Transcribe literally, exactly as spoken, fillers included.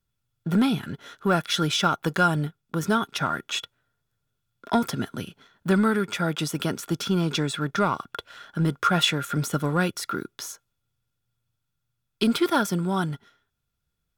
The man who actually shot the gun was not charged. Ultimately, the murder charges against the teenagers were dropped amid pressure from civil rights groups. In two thousand one,